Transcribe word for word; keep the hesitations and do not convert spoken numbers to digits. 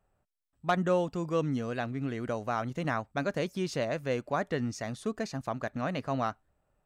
Bando thu gom nhựa làm nguyên liệu đầu vào như thế nào? Bạn có thể chia sẻ về quá trình sản xuất các sản phẩm gạch ngói này không ạ? À?